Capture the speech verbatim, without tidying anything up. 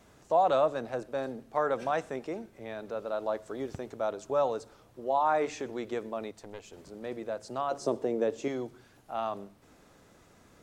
thought of and has been part of my thinking, and uh, that I'd like for you to think about as well, is why should we give money to missions? And maybe that's not something that you um,